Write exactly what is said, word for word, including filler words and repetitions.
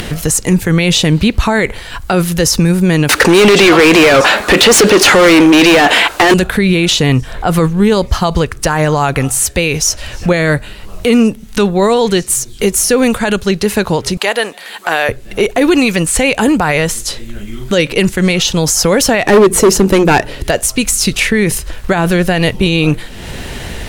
this information, be part of this movement of community radio, participatory media, and the creation of a real public dialogue and space where in the world it's it's so incredibly difficult to get an uh, I wouldn't even say unbiased like informational source. I, I would say something that, that speaks to truth rather than it being